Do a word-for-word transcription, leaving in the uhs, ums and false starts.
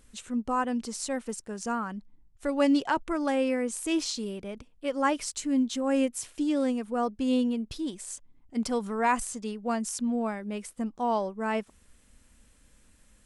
from bottom to surface goes on, for when the upper layer is satiated, it likes to enjoy its feeling of well-being and peace, until voracity once more makes them all rival.